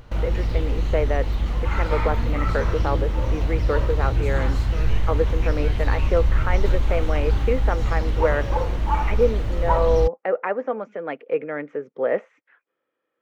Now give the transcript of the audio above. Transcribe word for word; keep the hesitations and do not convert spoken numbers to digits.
It's interesting that you say that it's kind of a blessing and a curse with all this, these resources out here and all this information. I feel kind of the same way too sometimes, where I didn't know, I, I was almost in like ignorance is bliss.